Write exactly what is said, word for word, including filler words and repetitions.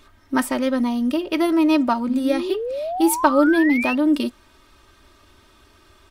मसाले बनाएंगे। इधर मैंने बाउल लिया है, इस बाउल में मैं डालूंगी